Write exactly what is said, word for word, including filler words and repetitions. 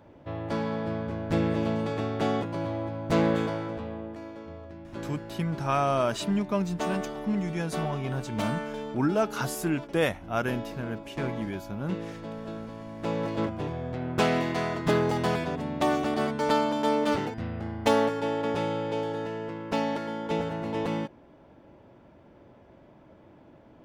두 팀 다 십육 강 진출은 조금 유리한 상황이긴 하지만 올라갔을 때 아르헨티나를 피하기 위해서는